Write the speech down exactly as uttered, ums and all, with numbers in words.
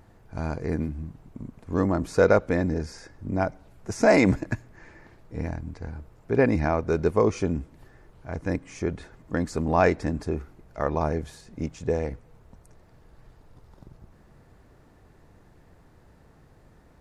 uh, in the room I'm set up in is not the same. and uh, But anyhow, the devotion, I think, should bring some light into our lives each day.